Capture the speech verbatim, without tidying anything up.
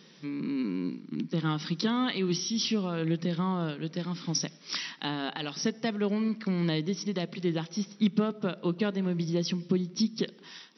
terrain africain et aussi sur le terrain, le terrain français. Euh, alors cette table ronde qu'on a décidé d'appeler des artistes hip-hop au cœur des mobilisations politiques